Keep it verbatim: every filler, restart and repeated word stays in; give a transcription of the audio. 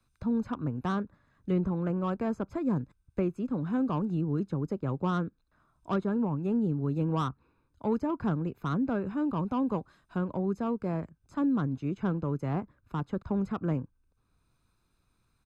通緝名單，聯同另外嘅十七人被指同香港議會組織有關。外長黃英賢回應話，澳洲強烈反對香港當局向澳洲嘅親民主倡導者發出通緝令。